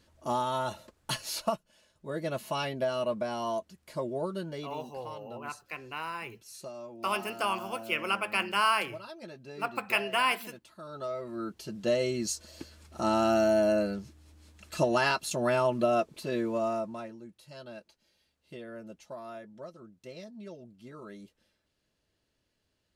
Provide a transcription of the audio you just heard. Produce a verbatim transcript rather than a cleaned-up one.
Uh, so we're going to find out about coordinating โอ้โห condoms รับประกันได้ so ตอนฉันจองเขาก็เขียนว่ารับประกันได้ what I'm going to do รับประกันได้ today, I'm going to turn over today's uh, collapse roundup to uh, my lieutenant here in the tribe, Brother Daniel Geary.